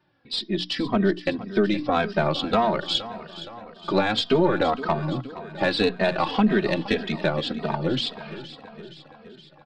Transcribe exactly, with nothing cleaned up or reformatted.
is two hundred thirty-five thousand dollars. Glassdoor dot com has it at one hundred fifty thousand dollars.